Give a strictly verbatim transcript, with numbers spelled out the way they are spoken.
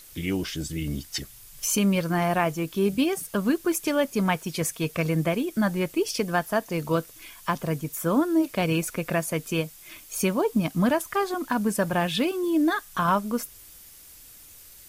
И уж извините. Всемирное радио кей би эс выпустило тематические календари на две тысячи двадцатый год о традиционной корейской красоте. Сегодня мы расскажем об изображении на август.